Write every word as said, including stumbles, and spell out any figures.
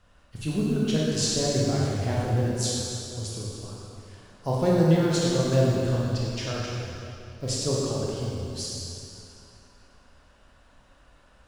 "If you wouldn't object to standing by for half a minute, sir," was the reply, "I'll find the nearest of our men to come and take charge of it. I still call it healing, you see."